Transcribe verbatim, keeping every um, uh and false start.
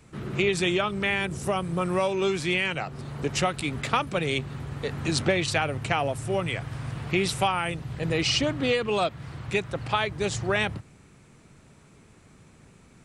He is a young man from Monroe, Louisiana. The trucking company is based out of California. He's fine, and they should be able to get the Pike, this ramp